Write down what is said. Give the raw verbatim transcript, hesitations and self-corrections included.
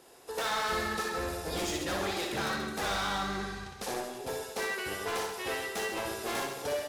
from. You should know where you come from.